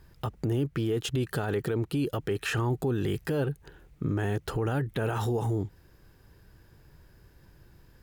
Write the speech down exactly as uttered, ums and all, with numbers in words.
अपने पीएचडी कार्यक्रम की अपेक्षाओं को लेकर मैं थोड़ा डरा हुआ हूँ।